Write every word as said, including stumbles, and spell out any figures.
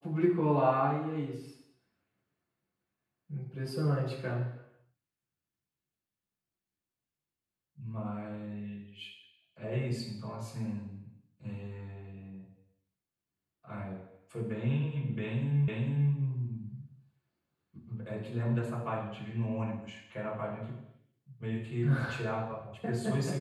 publicou lá e é isso. Impressionante, cara. Mas é isso, então assim, é... ah, foi bem, bem, bem. É, te lembro dessa página, eu tive no ônibus, que era a página que meio que tirava as pessoas